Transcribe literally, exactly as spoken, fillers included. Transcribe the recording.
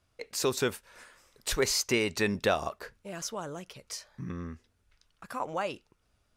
It's sort of twisted and dark. Yeah, that's why I like it. Mm. I can't wait.